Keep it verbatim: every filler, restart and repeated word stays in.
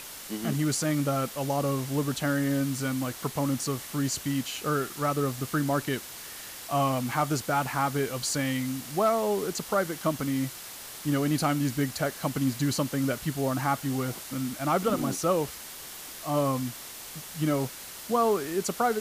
Mm-hmm. And he was saying that a lot of libertarians and like proponents of free speech, or rather of the free market, um, have this bad habit of saying, well, it's a private company. You know, anytime these big tech companies do something that people aren't happy with, and, and I've done it myself, um, you know, well, it's a private